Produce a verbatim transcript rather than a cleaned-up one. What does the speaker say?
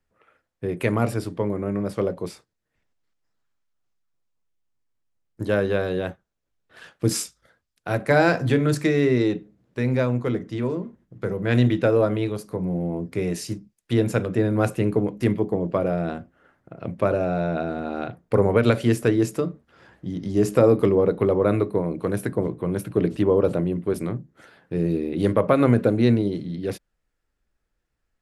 eh, quemarse, supongo, ¿no? En una sola cosa. Ya, ya, ya. Pues acá yo no es que tenga un colectivo, pero me han invitado amigos como que sí piensan o tienen más tiempo, tiempo como para, ah, para promover la fiesta y esto. Y, y he estado colabora- colaborando con, con este, co- con este colectivo ahora también, pues, ¿no? Eh, y empapándome también y, y